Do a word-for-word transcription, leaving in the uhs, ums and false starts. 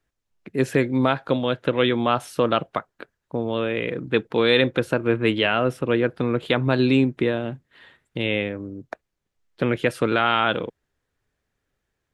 Ese más como este rollo más Solar Pack, como de, de poder empezar desde ya a desarrollar tecnologías más limpias, eh, tecnología solar